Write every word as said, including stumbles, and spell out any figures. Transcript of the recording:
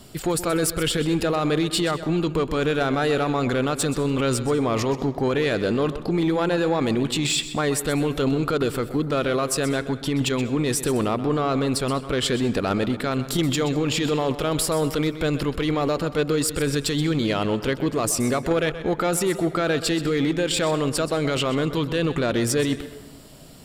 Fi fost ales președinte al Americii, acum, după părerea mea, eram angrenați într-un război major cu Coreea de Nord, cu milioane de oameni uciși. Mai este multă muncă de făcut, dar relația mea cu Kim Jong-un este una bună, a menționat președintele american. Kim Jong-un și Donald Trump s-au întâlnit pentru prima dată pe doisprezece iunie anul trecut la Singapore, ocazie cu care cei doi lideri și-au anunțat angajamentul denuclearizării.